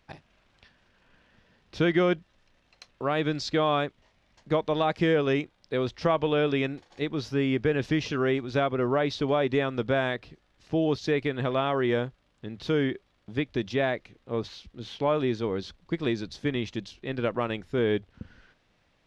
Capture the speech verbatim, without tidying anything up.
Too good. Raven Sky got the luck early. There was trouble early, and it was the beneficiary. It was able to race away down the back. Four second Hilaria, and two Victor Jack. As slowly as or as quickly as it's finished, it's ended up running third.